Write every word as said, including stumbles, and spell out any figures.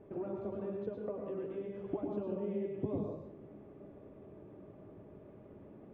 Well, coming in, jump from every day, watch your head bust.